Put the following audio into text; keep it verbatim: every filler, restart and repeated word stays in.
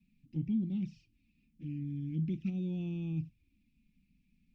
o pongo más. Eh, he empezado a